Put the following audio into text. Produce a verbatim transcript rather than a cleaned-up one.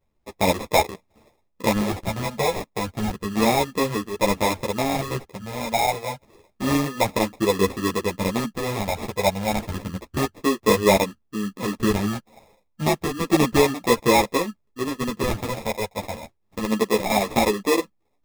para los padres. Bueno, los pamientos pueden ser martillantes, desde para todas las hermanas, también larga, y más tranquila al día siguiente tempranito, a las siete de la mañana que dicen existe, que es la cualquier ahí. No te no tiene tiempo que quedarte, yo no tiene tiempo que estar trabajando. Solamente te vas a dejar el